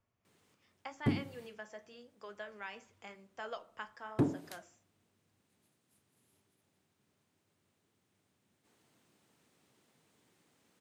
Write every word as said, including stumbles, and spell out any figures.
S I M University Golden Rise and Telok Paku Circus.